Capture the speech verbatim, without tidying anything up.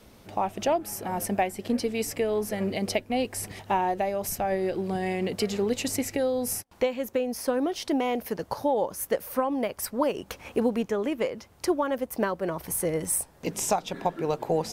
Apply for jobs, uh, some basic interview skills and, and techniques. Uh, they also learn digital literacy skills. There has been so much demand for the course that from next week it will be delivered to one of its Melbourne offices. It's such a popular course.